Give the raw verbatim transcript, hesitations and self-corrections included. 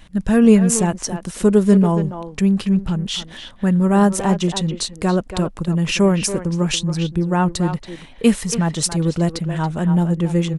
Napoleon sat at the foot of the knoll, drinking punch, when Murad's adjutant galloped up with an assurance that the Russians would be routed if His Majesty would let him have another division.